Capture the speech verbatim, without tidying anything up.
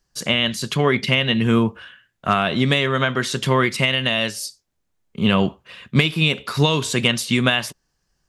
and Satori Tannen, who uh, you may remember Satori Tannen as, you know, making it close against UMass